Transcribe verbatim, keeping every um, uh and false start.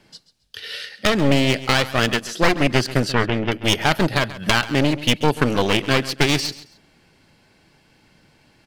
And me, I find it slightly disconcerting that we haven't had that many people from the late night space